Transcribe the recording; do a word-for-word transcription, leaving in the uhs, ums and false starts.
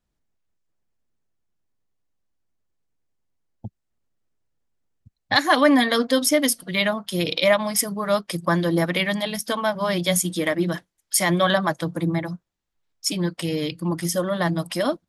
Ajá, bueno, en la autopsia descubrieron que era muy seguro que cuando le abrieron el estómago ella siguiera viva. O sea, no la mató primero, sino que como que solo la noqueó